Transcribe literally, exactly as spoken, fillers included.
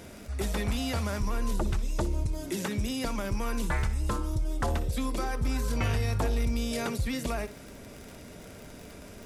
Is it me and my money? Is it me and my money? Two bad beats in my head telling me I'm sweet like